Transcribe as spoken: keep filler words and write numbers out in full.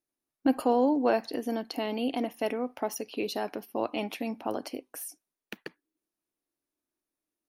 McCall worked as an attorney and a federal prosecutor before entering politics.